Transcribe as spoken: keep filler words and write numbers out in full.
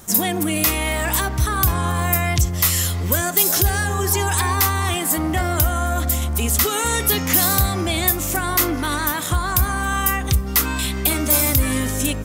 When we're apart, well then close your eyes and know these words are coming from my heart. And then if you